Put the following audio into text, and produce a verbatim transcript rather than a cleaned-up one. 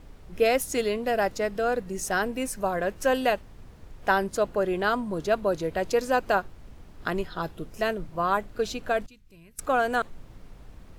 Gas सिलिंडराचे दर दिसान दीस वाडत चल्ल्यात, तांचो परिणाम म्हज्या बजेटाचेर जाता आनी हातूंतल्यान वाट कशी काडची तेंच कळना.